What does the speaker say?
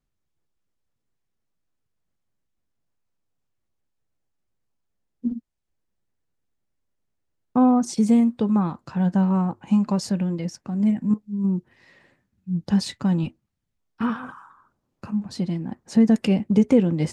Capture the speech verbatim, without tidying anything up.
ああ、自然とまあ体が変化するんですかね。うん、うんうん、確かに。ああ、かもしれない。それだけ出てるんです